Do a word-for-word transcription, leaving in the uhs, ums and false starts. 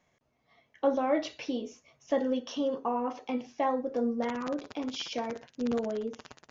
A large piece suddenly came off and fell with a loud and sharp noise.